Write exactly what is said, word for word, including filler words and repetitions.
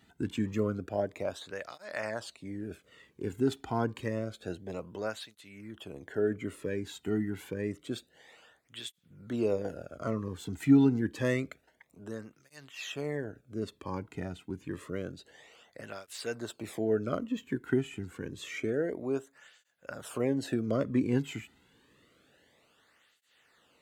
that you joined the podcast today. I ask you if, if this podcast has been a blessing to you, to encourage your faith, stir your faith, just just be a, I don't know, some fuel in your tank, then, man, share this podcast with your friends. And I've said this before, not just your Christian friends. Share it with uh, friends who might be interested